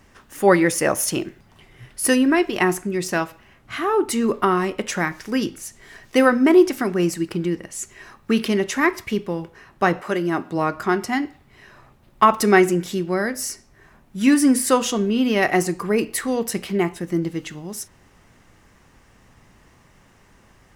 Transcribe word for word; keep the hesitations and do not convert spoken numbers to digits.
for your sales team. So you might be asking yourself, how do I attract leads? There are many different ways we can do this. We can attract people by putting out blog content, optimizing keywords, using social media as a great tool to connect with individuals,